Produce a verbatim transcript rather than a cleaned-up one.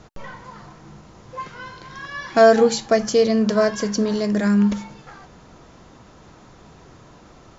русь потерин двадцать миллиграмм